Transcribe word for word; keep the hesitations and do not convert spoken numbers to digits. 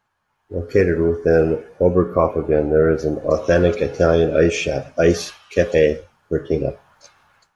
Located within Oberkaufungen there is an authentic Italian ice shop, Eis Cafe Cortina.